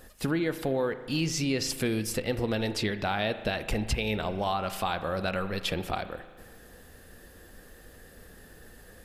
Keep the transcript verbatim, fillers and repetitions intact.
three or four easiest foods to implement into your diet that contain a lot of fiber, or that are rich in fiber.